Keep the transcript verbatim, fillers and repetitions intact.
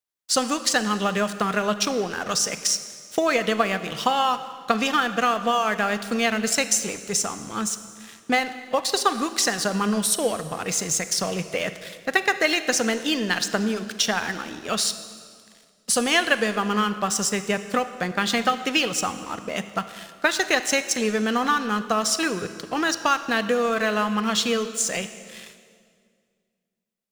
Som vuxen handlar det ofta om relationer och sex. Får jag det vad jag vill ha? Kan vi ha en bra vardag och ett fungerande sexliv tillsammans? Men också som vuxen så är man nog sårbar i sin sexualitet. Jag tänker att det är lite som en innersta mjuk kärna i oss. Som äldre behöver man anpassa sig till att kroppen kanske inte alltid vill samarbeta. Kanske till att sexlivet med någon annan tar slut. Om ens partner dör eller om man har skilt sig.